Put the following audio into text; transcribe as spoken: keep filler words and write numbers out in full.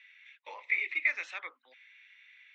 هو في في كذا سبب.